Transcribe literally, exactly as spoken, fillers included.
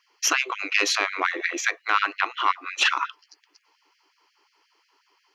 西貢嘅上圍嚟食晏飲下午茶